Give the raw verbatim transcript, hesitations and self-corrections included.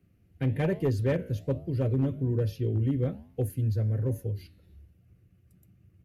Encara que és verd es pot posar d'una coloració oliva o fins a marró fosc.